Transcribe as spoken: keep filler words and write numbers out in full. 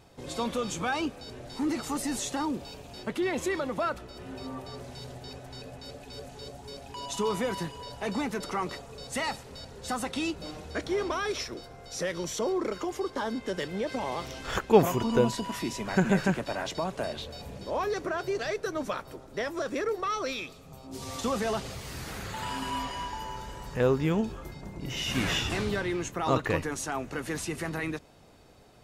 Estão todos bem? Onde é que vocês estão? Aqui em cima, novato! Estou a ver-te. Aguenta-te, Kronk. Zeph, estás aqui? Aqui embaixo. Segue o som reconfortante da minha voz. Reconfortante? Procura uma superfície magnética para as botas. Olha para a direita, novato. Deve haver uma ali. Estou a vê-la. L um e X. É melhor irmos para a aula okay. de contenção para ver se a Vendra ainda...